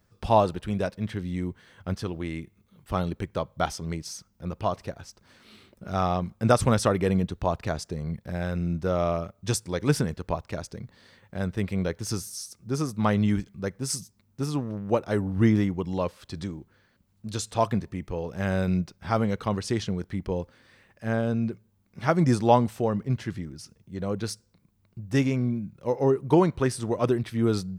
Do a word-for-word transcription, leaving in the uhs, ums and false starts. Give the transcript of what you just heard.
pause between that interview until we finally picked up Basil Meets and the podcast. Um, and that's when I started getting into podcasting and uh, just like listening to podcasting and thinking like, this is this is my new, like this is this is what I really would love to do. Just talking to people and having a conversation with people and having these long form interviews, you know, just digging or, or going places where other interviewers